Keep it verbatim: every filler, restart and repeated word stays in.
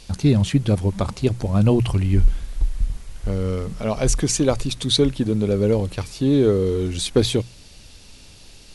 et ensuite doivent repartir pour un autre lieu. Euh, alors, est-ce que c'est l'artiste tout seul qui donne de la valeur au quartier ? euh, Je ne suis pas sûr.